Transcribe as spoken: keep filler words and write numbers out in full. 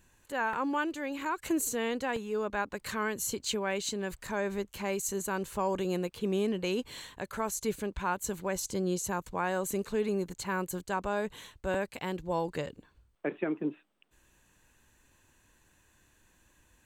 Uh, I'm wondering, how concerned are you about the current situation of COVID cases unfolding in the community across different parts of Western New South Wales, including the towns of Dubbo, Bourke and Walgett? Actually, I'm concerned.